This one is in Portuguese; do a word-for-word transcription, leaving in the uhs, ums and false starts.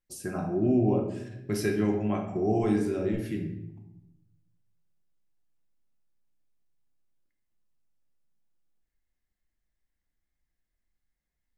você na rua, você viu alguma coisa, enfim.